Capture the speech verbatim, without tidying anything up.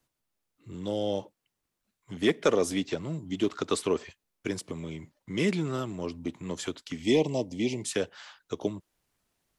но вектор развития, ну, ведет к катастрофе. В принципе, мы медленно, может быть, но все-таки верно движемся к какому-то